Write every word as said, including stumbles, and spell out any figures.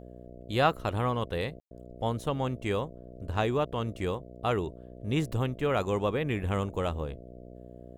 ইয়াক সাধাৰণতে পঞ্চমন্ত্য, ধাইৱতন্ত্য আৰু নিষধন্ত্য ৰাগৰ বাবে নিৰ্ধাৰণ কৰা হয়।